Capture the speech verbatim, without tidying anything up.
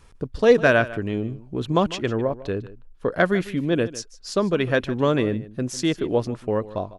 The play that afternoon was much interrupted. For every few minutes, somebody had to run in and see if it wasn't four o'clock.